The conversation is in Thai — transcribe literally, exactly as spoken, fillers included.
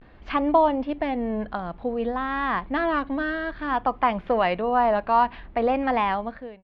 ชั้นบนที่เป็นพูลวิลล่าน่ารักมากค่ะตกแต่งสวยด้วยแล้วก็ไปเล่นมาแล้วเมื่อคืน